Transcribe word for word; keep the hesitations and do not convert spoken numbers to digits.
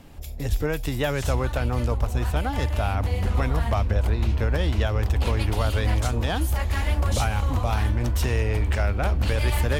Esperoti hilabete hauetan ondo pasa izana, eta, bueno, ba, berriro ere, hilabeteko hirugarren igandean, ba, ba, hementxe gara, berriz ere